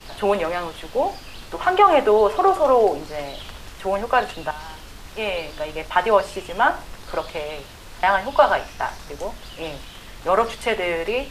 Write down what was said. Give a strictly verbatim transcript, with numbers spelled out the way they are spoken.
좋은 영향을 주고 또 환경에도 서로 서로 이제 좋은 효과를 준다. 예, 그러니까 이게 바디워시지만 그렇게 다양한 효과가 있다. 그리고 예, 여러 주체들이